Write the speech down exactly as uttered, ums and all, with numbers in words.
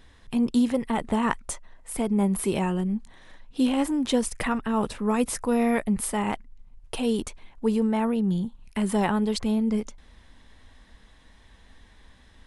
And even at that, said Nancy Ellen, he hasn't just come out right square and said, Kate, will you marry me, as I understand it?